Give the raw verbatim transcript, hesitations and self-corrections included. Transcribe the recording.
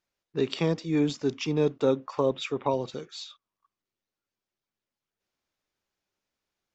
They can't use the Gina Doug clubs for politics.